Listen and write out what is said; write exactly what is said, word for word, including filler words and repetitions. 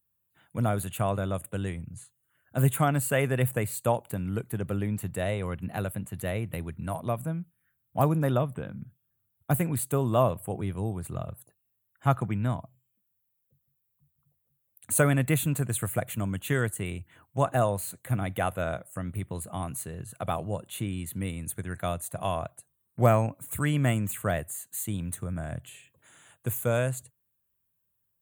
When I was a child, I loved balloons. Are they trying to say that if they stopped and looked at a balloon today or at an elephant today, they would not love them? Why wouldn't they love them? I think we still love what we've always loved. How could we not? So in addition to this reflection on maturity, what else can I gather from people's answers about what cheese means with regards to art? Well, three main threads seem to emerge. The first